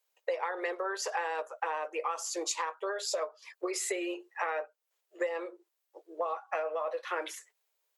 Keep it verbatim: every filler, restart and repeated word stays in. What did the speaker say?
they are members of uh, the Austin chapter, so we see uh, them a lot of times